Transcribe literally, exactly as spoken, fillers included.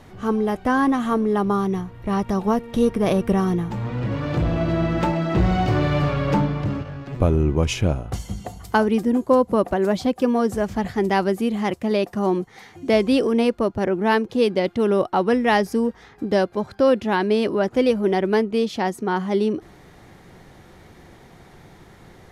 هم لتانه هم لمانه راته غوږ کېږده ای ګرانه. پلوشه اوریدونکو په پلوشه کې مو زه فرخنده وزیر هرکلی کوم. د دې اونۍ په پروګرام کې د ټولو اول رازو د پښتو ډرامې وتلې هنرمندې شازما حلیم